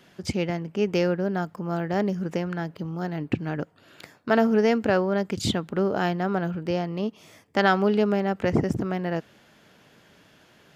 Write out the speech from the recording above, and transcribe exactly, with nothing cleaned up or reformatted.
చేయడానికి దేవుడు నా కుమారుడా నీ హృదయం నాకిమ్ము అని అంటున్నాడు. మన హృదయం ప్రభువు నాకు ఇచ్చినప్పుడు ఆయన మన హృదయాన్ని తన అమూల్యమైన ప్రశస్తమైన